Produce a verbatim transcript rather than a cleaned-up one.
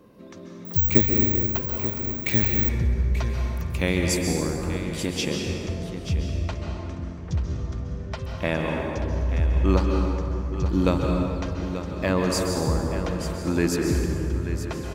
K, K, K, K is for kitchen. L, L, L, L is for lizard.